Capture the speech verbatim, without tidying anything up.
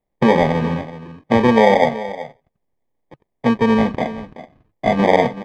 そうだね。まあでも、本当になんか、あの、